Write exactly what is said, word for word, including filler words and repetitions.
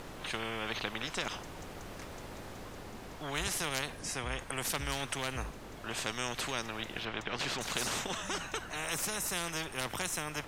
qu'avec la militaire. Oui, c'est vrai, c'est vrai. Le fameux Antoine. Le fameux Antoine, oui, j'avais perdu son prénom. ça, c'est un des... Après, c'est un des